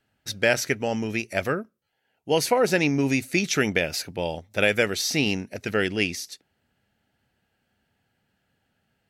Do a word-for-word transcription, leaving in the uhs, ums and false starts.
basketball movie ever? Well, as far as any movie featuring basketball that I've ever seen, at the very least,